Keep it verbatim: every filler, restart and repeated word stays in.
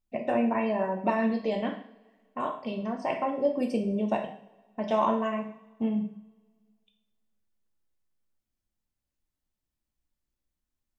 sẽ cho anh vay là bao nhiêu tiền á. Đó thì nó sẽ có những cái quy trình như vậy và cho online. Ừ.